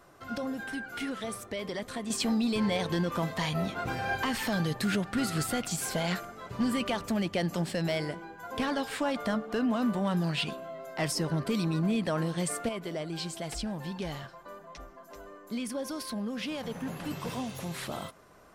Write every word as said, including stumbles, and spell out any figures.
dans le plus pur respect de la tradition millénaire de nos campagnes. Afin de toujours plus vous satisfaire, nous écartons les canetons femelles, car leur foie est un peu moins bon à manger. Elles seront éliminées dans le respect de la législation en vigueur. Les oiseaux sont logés avec le plus grand confort.